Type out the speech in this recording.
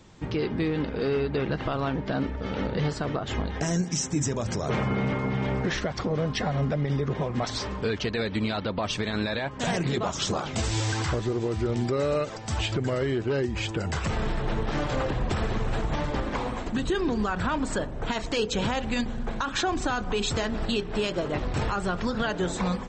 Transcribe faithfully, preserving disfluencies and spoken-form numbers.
Bugün e, dövlət parlamentdən e, hesablaşmayı. Ən isti debatlar. Rüşvətxorun kanında milli ruh olmaz. Ölkədə və dünyada baş verənlərə fərqli baxışlar. Azərbaycanda ictimai rəy işlənir. Bütün bunlar hamısı həftə içi hər gün axşam saat beşdən yeddiyə qədər Azadlıq Radyosunun